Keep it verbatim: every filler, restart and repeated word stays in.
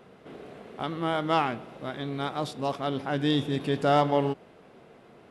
أما بعد، فإن أصدق الحديث كتاب الله